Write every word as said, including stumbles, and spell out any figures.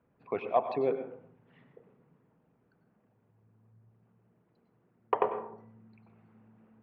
push up to it.